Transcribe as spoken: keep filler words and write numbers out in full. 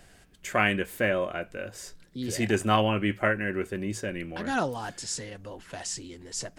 trying to fail at this because yeah. he does not want to be partnered with Anissa anymore. I got a lot to say about Fessy in this episode.